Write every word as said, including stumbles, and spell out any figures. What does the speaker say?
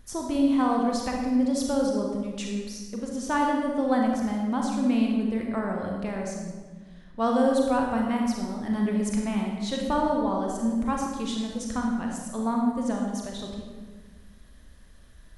Council being held respecting the disposal of the new troops, it was decided that the Lennox men must remain with their Earl in garrison, while those brought by Maxwell and under his command should follow Wallace in the prosecution of his conquests along with his own specialty.